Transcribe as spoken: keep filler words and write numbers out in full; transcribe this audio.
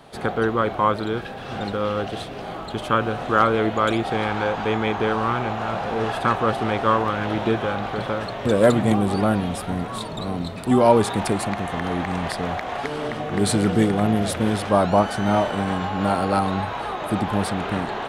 Just kept everybody positive and uh, just just tried to rally everybody, saying that they made their run and uh, it was time for us to make our run, and we did that in the first half. Yeah, every game is a learning experience. Um, you always can take something from every game, so this is a big learning experience by boxing out and not allowing fifty points in the paint.